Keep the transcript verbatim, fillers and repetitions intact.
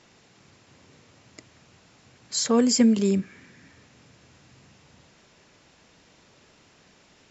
соль земли